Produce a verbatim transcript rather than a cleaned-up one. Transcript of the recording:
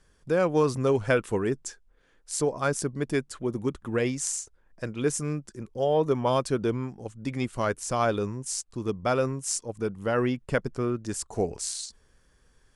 There was no help for it, so I submitted with good grace and listened in all the martyrdom of dignified silence to the balance of that very capital discourse.